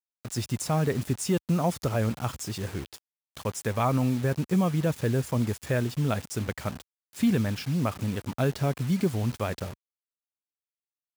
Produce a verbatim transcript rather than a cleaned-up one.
hat sich die Zahl der Infizierten auf dreiundachtzig erhöht. Trotz der Warnung werden immer wieder Fälle von gefährlichem Leichtsinn bekannt. Viele Menschen machen in ihrem Alltag wie gewohnt weiter.